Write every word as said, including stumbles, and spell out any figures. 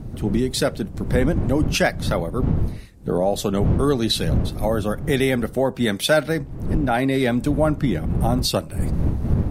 It will be accepted for payment. No checks, however. There are also no early sales. Hours are eight a.m. to four p.m. Saturday and nine a.m. to one p.m. on Sunday.